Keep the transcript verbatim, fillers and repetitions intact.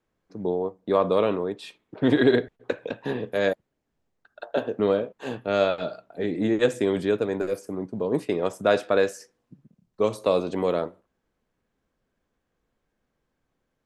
Muito boa. E eu adoro à noite. É. Não é? Ah, e e assim, o dia também deve ser muito bom. Enfim, é uma cidade que parece gostosa de morar.